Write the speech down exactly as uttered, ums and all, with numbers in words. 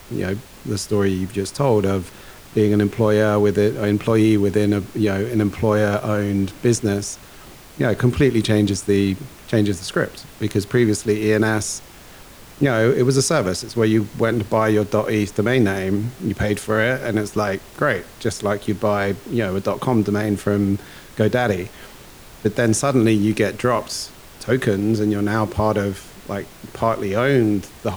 you know, the story you've just told of being an employer with it, an employee within a, you know, an employer-owned business, you know, completely changes the changes the script, because previously E N S, you know, it was a service. It's where you went to buy your .eth domain name, you paid for it, and it's like, great, just like you'd buy, you know, a .com domain from GoDaddy. But then suddenly you get dropped tokens, and you're now part of, like, partly owned the